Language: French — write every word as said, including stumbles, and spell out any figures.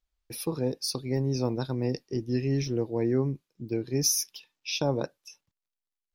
Forêt s'organise en armée et dirige le royaume de Rishk-Shabbat.